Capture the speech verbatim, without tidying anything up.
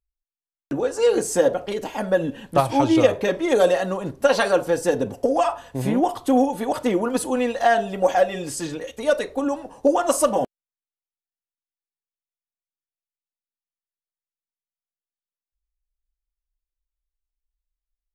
الوزير السابق يتحمل مسؤولية كبيرة لأنه انتشر الفساد بقوة في وقته في وقته والمسؤولين الآن اللي محالين للسجن الاحتياطي كلهم هو نصبهم.